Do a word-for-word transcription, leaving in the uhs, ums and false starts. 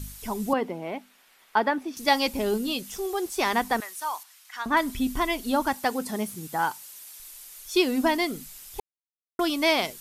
경보에 대해 아담스 시장의 대응이 충분치 않았다면서 강한 비판을 이어갔다고 전했습니다. 시의회는 캐롤로 인해